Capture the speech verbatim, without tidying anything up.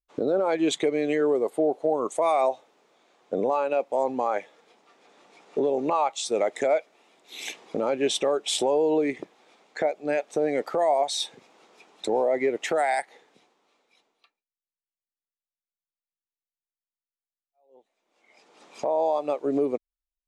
And then I just come in here with a four-cornered file and line up on my little notch that I cut, and I just start slowly cutting that thing across to where I get a track. Oh, I'm not removing